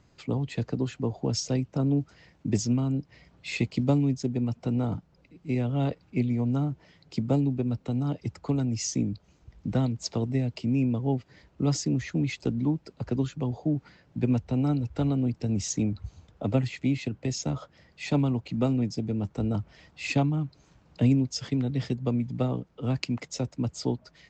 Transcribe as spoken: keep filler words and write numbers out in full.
נפלאות שהקדוש ברוך הוא עשה איתנו בזמן שקיבלנו את זה במתנה. הערה עליונה, קיבלנו במתנה את כל הניסים. דם, צפרדע, קינים, מרוב, לא עשינו שום השתדלות, הקדוש ברוך הוא במתנה נתן לנו את הניסים. אבל שביעי של פסח, שמה לא קיבלנו את זה במתנה. שמה היינו צריכים ללכת במדבר רק עם קצת מצות,